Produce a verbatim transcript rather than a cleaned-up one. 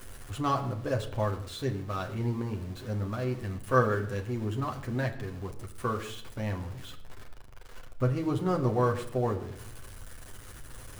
was not in the best part of the city by any means, and the mate inferred that he was not connected with the first families. But he was none the worse for them.